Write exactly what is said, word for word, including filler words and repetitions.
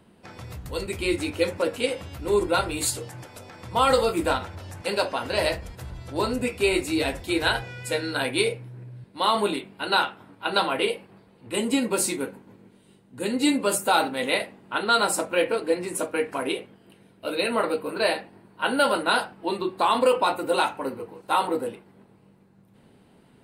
ಒಂದು ಕೆಜಿ ಕೆಂಪಕ್ಕಿ ನೂರು gram is to. ಮಾಡುವ ವಿಧಾನ ಹೆಂಗಪ್ಪ ಅಂದ್ರೆ, ಒಂದು ಕೆಜಿ ಅಕ್ಕಿನ ಚೆನ್ನಾಗಿ ಮಾಮೂಲಿ ಅನ್ನ ಅನ್ನ ಮಾಡಿ ಗಂಜಿನ ಬಸಿಬೇಕು. ಗಂಜಿನ ಬಸ್ತಾದ್ಮೇಲೆ ಅನ್ನನ ಸಪರೇಟ್, ಗಂಜಿನ ಸಪರೇಟ್ ಮಾಡಿ ಅದನ್ನ ಏನ್ ಮಾಡ್ಬೇಕು ಅಂದ್ರೆ, ಅನ್ನವನ್ನ ಒಂದು ತಾಮ್ರ ಪಾತ್ರದಲ್ಲಿ ಹಾಕ್ಬಿಡ್ಬೇಕು. ತಾಮ್ರದಲ್ಲಿ